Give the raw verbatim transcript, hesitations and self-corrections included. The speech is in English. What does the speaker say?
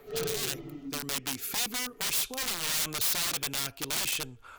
There may be fever or swelling around the site of inoculation